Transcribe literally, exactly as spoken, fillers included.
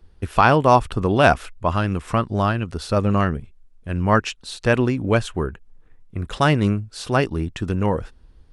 They filed off to the left behind the front line of the Southern Army and marched steadily westward, inclining slightly to the north.